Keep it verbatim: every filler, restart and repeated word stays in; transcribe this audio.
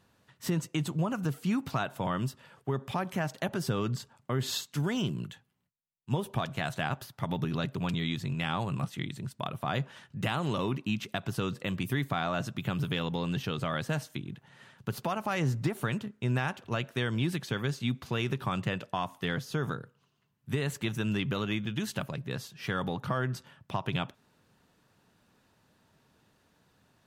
since it's one of the few platforms where podcast episodes are streamed. Most podcast apps, probably like the one you're using now, unless you're using Spotify, download each episode's M P three file as it becomes available in the show's R S S feed. But Spotify is different in that, like their music service, you play the content off their server. This gives them the ability to do stuff like this, shareable cards popping up